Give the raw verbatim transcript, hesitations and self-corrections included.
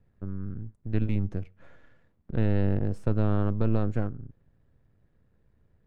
mm, dell'Inter. È stata una bella, cioè,